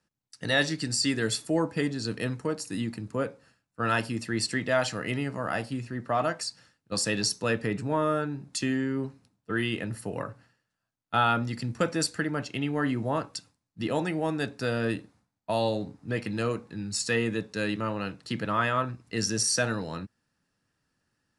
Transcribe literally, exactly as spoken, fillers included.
And as you can see, there's four pages of inputs that you can put for an I Q three Street Dash or any of our I Q three products. It'll say display page one, two, three, and four. Um, you can put this pretty much anywhere you want. The only one that uh, I'll make a note and say that uh, you might want to keep an eye on is this center one.